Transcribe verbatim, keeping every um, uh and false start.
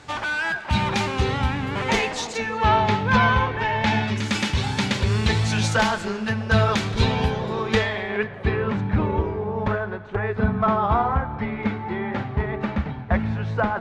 H two O romance. Exercising in the pool, yeah, it feels cool when it's raising my heartbeat, yeah. Exercise.